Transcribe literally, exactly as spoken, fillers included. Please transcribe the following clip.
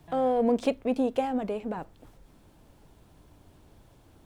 เออมึงคิดวิธีแก้มาดิแบบ